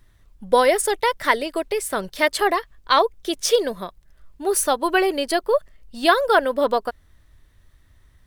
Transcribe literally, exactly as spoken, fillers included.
ବୟସଟା ଖାଲି ଗୋଟେ ସଂଖ୍ୟା ଛଡ଼ା ଆଉ କିଛି ନୁହଁ । ମୁଁ ସବୁବେଳେ ନିଜକୁ ୟଙ୍ଗ୍ ଅନୁଭବ କରେ ।